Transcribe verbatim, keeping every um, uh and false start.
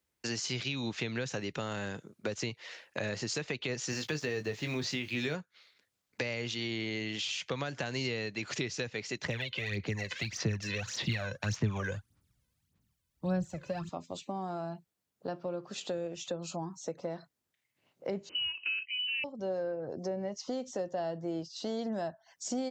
de séries ou films-là, ça dépend. Euh, ben, tu sais, euh, c'est ça. Fait que ces espèces de, de films ou séries-là, ben, j'ai, je suis pas mal tanné d'écouter ça. Fait que c'est très bien que, que Netflix se diversifie à, à ce niveau-là. Ouais, c'est clair. Enfin, franchement, euh, là, pour le coup, je te, je te rejoins, c'est clair. Et puis, de, de Netflix, t'as des films. Si